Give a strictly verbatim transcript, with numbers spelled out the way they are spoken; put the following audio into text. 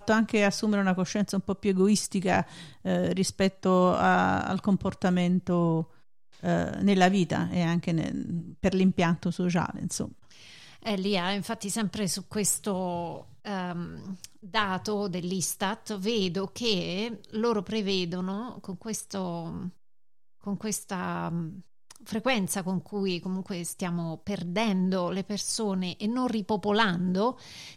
anche assumere una coscienza un po' più egoistica eh, rispetto a, al comportamento eh, nella vita e anche nel, per l'impianto sociale, insomma. Eh, Lia, infatti sempre su questo um, dato dell'Istat vedo che loro prevedono con questo con questa um, frequenza con cui comunque stiamo perdendo le persone e non ripopolando,